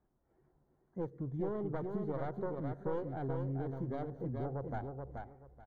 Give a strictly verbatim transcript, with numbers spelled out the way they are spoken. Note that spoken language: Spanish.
Estudió el bachillerato y fue a la universidad en Bogotá.